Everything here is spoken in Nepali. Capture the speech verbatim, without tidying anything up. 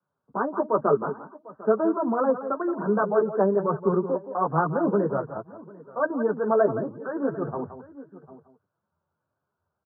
पानीको पसलमा सदैव मलाई सबैभन्दा बढी चाहिने वस्तुहरूको अभाव नै हुने गर्छ अनि यसले मलाई निकै रिस उठाउँछ।